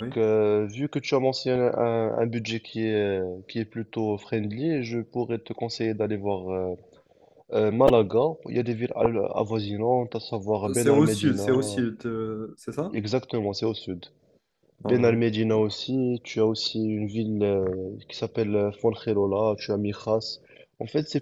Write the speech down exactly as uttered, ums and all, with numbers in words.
Oui. Euh, vu que tu as mentionné un, un budget qui est, qui est plutôt friendly, je pourrais te conseiller d'aller voir euh, euh, Malaga. Il y a des villes al- avoisinantes, à savoir Ben C'est Al au sud, Medina. c'est au sud, euh, c'est ça? Exactement, c'est au sud. Ben Al Ah, Medina aussi. Tu as aussi une ville euh, qui s'appelle euh, Fuengirola. Tu as Mijas. En fait, c'est